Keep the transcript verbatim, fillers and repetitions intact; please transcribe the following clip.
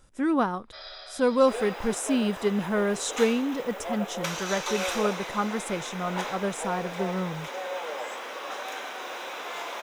Throughout, Sir Wilfrid perceived in her a strained attention directed toward the conversation on the other side of the room.